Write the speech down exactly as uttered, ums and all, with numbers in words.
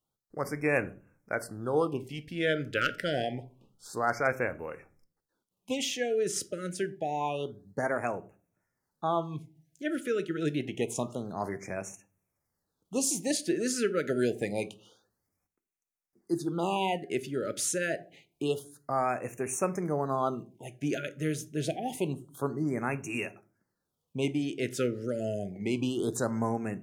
Once again, that's nordvpn.com slash ifanboy. This show is sponsored by BetterHelp. Um, you ever feel like you really need to get something off your chest? This is this this is like a real thing. Like, if you're mad, if you're upset, if uh, if there's something going on, like the uh, there's there's often for me an idea. Maybe it's a wrong. Maybe it's a moment